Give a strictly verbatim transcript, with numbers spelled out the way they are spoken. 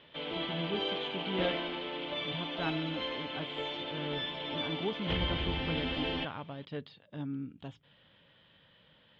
Linguistik studiert und habe dann als, äh, in einem großen Literaturprojekt mitgearbeitet, ähm, das